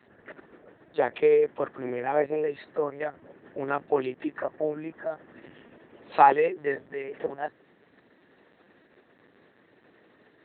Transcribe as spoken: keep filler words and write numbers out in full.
ya que por primera vez en la historia una política pública sale desde una